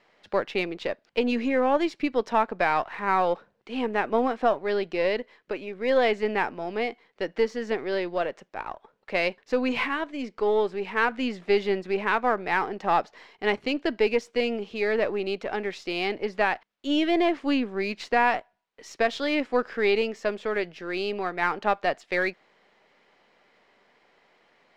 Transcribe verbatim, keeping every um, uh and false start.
Sport Championship. And you hear all these people talk about how, damn, that moment felt really good, but you realize in that moment that this isn't really what it's about. Okay, so we have these goals, we have these visions, we have our mountaintops, and I think the biggest thing here that we need to understand is that even if we reach that, especially if we're creating some sort of dream or mountaintop that's very